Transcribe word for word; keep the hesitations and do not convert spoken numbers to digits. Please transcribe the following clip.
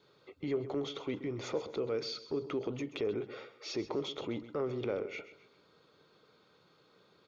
y ont construit une forteresse autour duquel s'est construit un village.